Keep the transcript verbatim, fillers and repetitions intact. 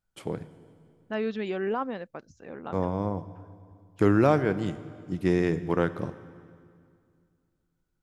좋아해. 나 요즘에 열라면에 빠졌어, 열라면. 아, 열라면이 이게 뭐랄까